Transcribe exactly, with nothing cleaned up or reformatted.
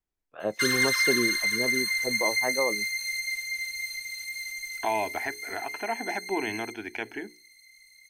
آه، في ممثل اجنبي بتحبه او حاجه ولا؟ اه، بحب اكتر واحد بحبه ليوناردو دي كابريو.